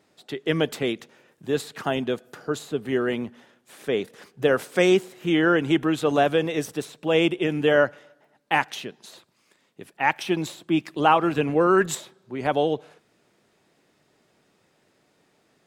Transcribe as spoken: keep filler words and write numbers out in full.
to imitate this kind of persevering faith. Their faith here in Hebrews eleven is displayed in their actions. If actions speak louder than words, we have old